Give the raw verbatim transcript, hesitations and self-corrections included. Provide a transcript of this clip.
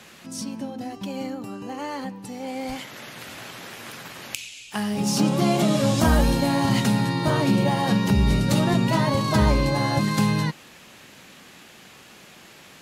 一度だけ笑って愛してるよマイラマイラ胸の中でマイラ